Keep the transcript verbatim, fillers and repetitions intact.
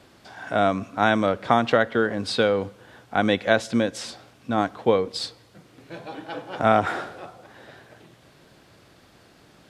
Um, I'm a contractor, and so I make estimates, not quotes. Uh,